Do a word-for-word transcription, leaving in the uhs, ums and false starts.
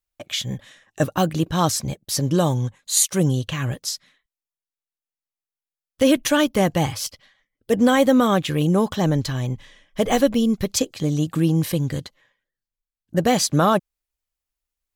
of ugly parsnips and long, stringy carrots. They had tried their best, but neither Marjorie nor Clementine had ever been particularly green-fingered. The best Marjorie